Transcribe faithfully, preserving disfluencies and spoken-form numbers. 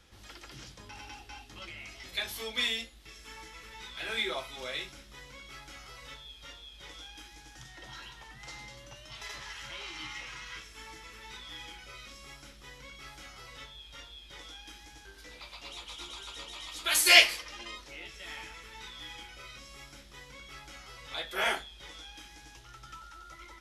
You can't fool me. I know you walk away. Spastic! I burn.